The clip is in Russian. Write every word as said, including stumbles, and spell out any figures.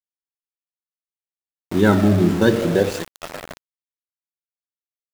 Я буду ждать тебя всегда.